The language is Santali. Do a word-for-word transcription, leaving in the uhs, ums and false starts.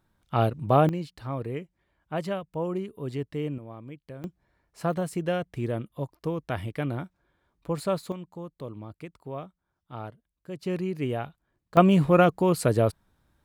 ᱟᱨ ᱵᱟᱹᱱᱤᱡᱽ ᱴᱷᱟᱣᱨᱮ ᱟᱡᱟᱜ ᱯᱟᱹᱣᱲᱤ ᱚᱡᱮᱛᱮ ᱱᱚᱣᱟ ᱢᱤᱫᱴᱟᱝ ᱥᱟᱫᱟᱥᱤᱫᱟᱹ ᱛᱷᱤᱨᱟᱱ ᱚᱠᱛᱚ ᱛᱟᱦᱮᱸ ᱠᱟᱱᱟ, ᱯᱨᱚᱥᱟᱥᱚᱱ ᱠᱚ ᱛᱟᱞᱢᱟ ᱠᱮᱫ ᱠᱚᱣᱟ ᱟᱨ ᱠᱟᱹᱪᱷᱟᱹᱨᱤ ᱨᱮᱭᱟᱜ ᱠᱟᱹᱢᱤᱦᱚᱨᱟ ᱠᱚ ᱥᱟᱡᱟᱣ